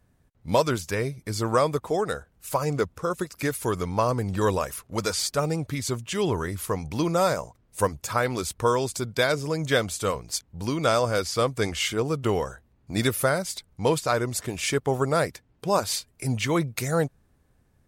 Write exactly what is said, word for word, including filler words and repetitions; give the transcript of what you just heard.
Mother's Day is around the corner. Find the perfect gift for the mom in your life with a stunning piece of jewelry from Blue Nile. From timeless pearls to dazzling gemstones, Blue Nile has something she'll adore. Need it fast? Most items can ship overnight. Plus, enjoy guaranteed